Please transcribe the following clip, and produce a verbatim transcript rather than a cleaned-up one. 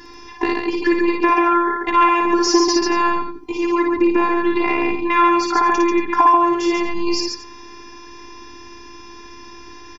Then he could be better, and I had listened to them. He would be better today. Now he's graduated college, and he's